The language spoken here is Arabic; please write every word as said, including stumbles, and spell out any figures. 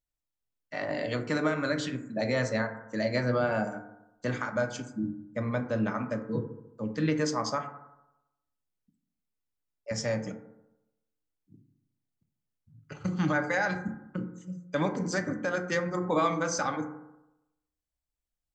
آه، غير كده بقى مالكش غير في الاجازه، يعني في الاجازه بقى تلحق بقى تشوف الكام ماده اللي عندك دول. أنت قلت لي تسعه صح؟ يا ساتر. ما فعلا. انت ممكن تذاكر الثلاث ايام دول قرآن بس يا عم.